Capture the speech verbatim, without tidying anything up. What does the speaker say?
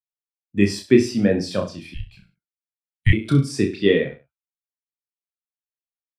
des spécimens scientifiques et toutes ces pierres